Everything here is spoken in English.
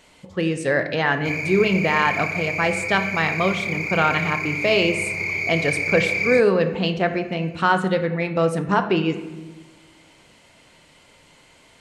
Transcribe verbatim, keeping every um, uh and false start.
pleaser. And in doing that, okay, if I stuff my emotion and put on a happy face and just push through and paint everything positive and rainbows and puppies,